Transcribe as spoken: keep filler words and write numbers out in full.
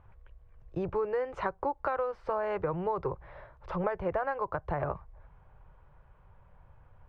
이분은 작곡가로서의 면모도 정말 대단한 것 같아요.